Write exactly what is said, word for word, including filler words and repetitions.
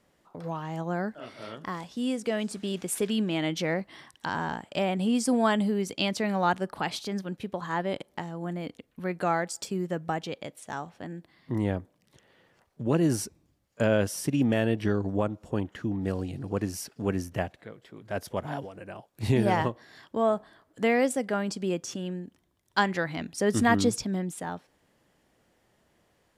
Weiler. Uh-huh. Uh, he is going to be the city manager, uh, and he's the one who's answering a lot of the questions when people have it, uh, when it regards to the budget itself. And yeah, what is uh, city manager one point two million? What is what does that go to? That's what I want to know. You yeah. know? Well, there is a, going to be a team under him, so it's mm-hmm. not just him himself.